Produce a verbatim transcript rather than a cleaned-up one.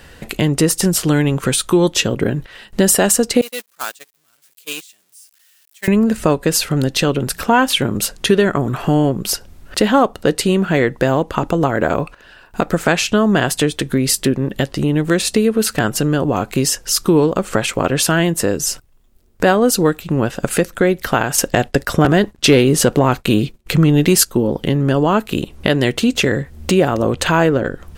and distance learning for school children necessitated project modifications, turning the focus from the children's classrooms to their own homes. To help, the team hired Belle Papalardo, a professional master's degree student at the University of Wisconsin-Milwaukee's School of Freshwater Sciences. Belle is working with a fifth grade class at the Clement J. Zablocki Community School in Milwaukee and their teacher, Diallo Tyler.